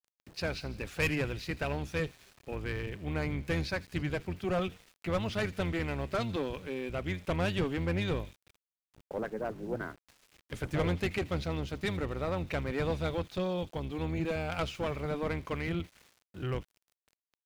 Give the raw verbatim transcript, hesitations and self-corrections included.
ante feria del siete al once o de una intensa actividad cultural que vamos a ir también anotando. Eh, David Tamayo, bienvenido. Hola, ¿qué tal? Muy buena. Efectivamente hay que ir pensando en septiembre, ¿verdad? Aunque a mediados de agosto, cuando uno mira a su alrededor en Conil, lo